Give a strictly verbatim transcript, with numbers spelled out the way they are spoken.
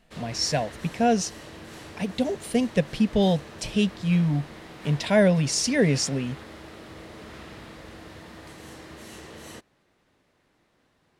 myself, because I don't think that people take you entirely seriously